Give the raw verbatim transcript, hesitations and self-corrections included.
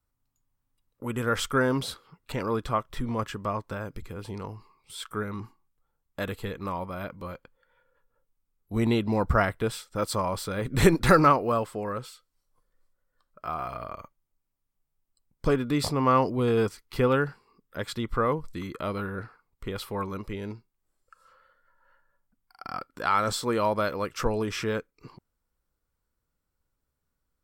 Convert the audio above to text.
we did our scrims. Can't really talk too much about that because, you know, scrim etiquette and all that, but we need more practice. That's all I'll say. Didn't turn out well for us. Uh, played a decent amount with Killer X D Pro, the other P S four Olympian. Uh, honestly, all that like trolley shit